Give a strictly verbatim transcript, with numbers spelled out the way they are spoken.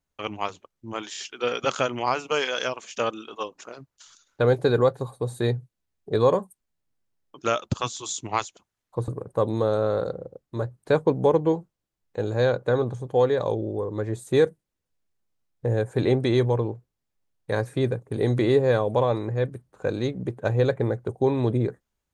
اشتغل محاسبة، ماليش د- دخل محاسبة يعرف يشتغل الإدارة، فاهم؟ طب انت دلوقتي تخصص ايه؟ اداره؟ لا، تخصص محاسبة. تخصص. طب ما ما تاخد برضو اللي هي تعمل دراسات عليا او ماجستير آه، في الام بي اي برضو. يعني هتفيدك الام بي اي، هي عباره عن ان هي بتخليك بتأهلك انك تكون مدير.